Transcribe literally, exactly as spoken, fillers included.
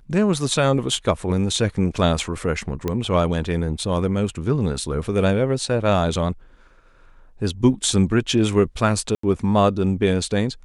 There was the sound of a scuffle in the second-class refreshment room, so I went in and saw the most villainous loafer that I've ever set eyes on. His boots and breeches were plastered with mud and beer stains.